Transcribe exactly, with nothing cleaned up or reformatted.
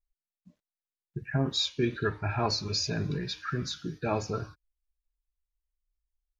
The current Speaker of the House of Assembly is Prince Gudazad.